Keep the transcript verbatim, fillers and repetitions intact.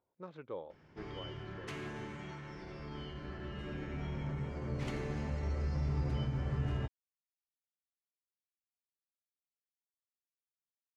Not at all, replied the soldier.